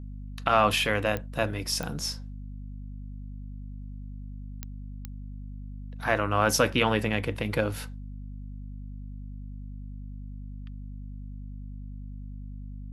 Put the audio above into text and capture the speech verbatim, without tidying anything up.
Oh, sure, that that makes sense. I don't know. That's like the only thing I could think of.